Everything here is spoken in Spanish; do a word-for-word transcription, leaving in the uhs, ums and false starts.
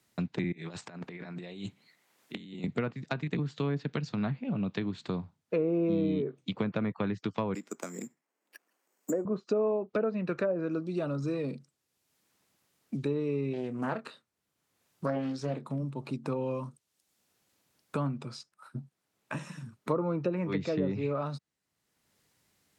bastante, bastante grande ahí. Y, pero a ti, ¿a ti te gustó ese personaje o no te gustó? Eh, y, y cuéntame cuál es tu favorito también. Me gustó, pero siento que a veces los villanos de, de Mark pueden ser como un poquito tontos. Por muy inteligente Uy, que haya sí. sido.